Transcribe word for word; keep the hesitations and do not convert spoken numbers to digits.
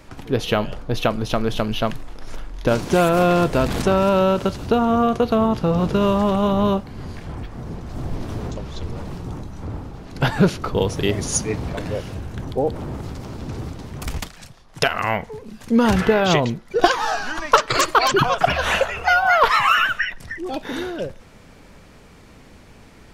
Let's jump. Let's jump. Let's jump. Let's jump. Let's jump. Da da da da da da da da da da. Of course he is. Oh. Down. Man down. What happened there?